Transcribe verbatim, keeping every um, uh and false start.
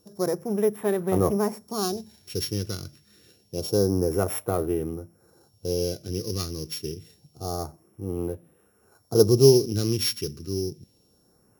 po republice, nebo jestli máš plán. Přesně tak. Já se nezastavím eh, ani o Vánocích, a, hm, ale budu na místě, budu